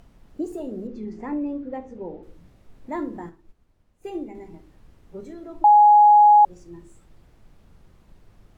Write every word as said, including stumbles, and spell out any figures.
にせんにじゅうさんねんくがつ号ナンバーせんななひゃくごじゅうろくします。